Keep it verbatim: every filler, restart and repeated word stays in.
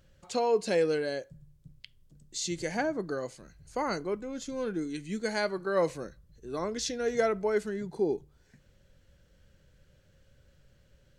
told Taylor that she could have a girlfriend. Fine, go do what you want to do. If you could have a girlfriend, as long as she know you got a boyfriend, you cool.